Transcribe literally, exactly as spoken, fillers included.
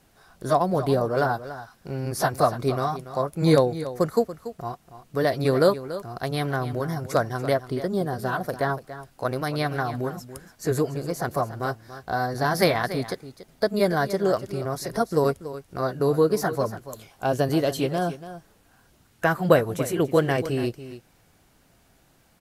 rõ một điều đó là um, sản phẩm thì nó có nhiều phân khúc đó, với lại nhiều lớp đó. Anh em nào muốn hàng chuẩn, hàng đẹp thì tất nhiên là giá nó phải cao. Còn nếu mà anh em nào muốn sử dụng những cái sản phẩm mà uh, giá rẻ thì chất, tất nhiên là chất lượng thì nó sẽ thấp rồi. Nó, đối với cái sản phẩm uh, dàn di đại chiến uh, K không bảy của chiến sĩ lục quân này thì